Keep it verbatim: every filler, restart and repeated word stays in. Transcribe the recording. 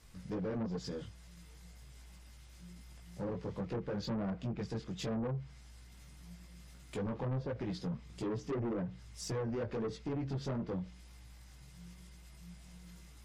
debemos de ser. Oro por cualquier persona aquí que esté escuchando que no conoce a Cristo, que este día sea el día que el Espíritu Santo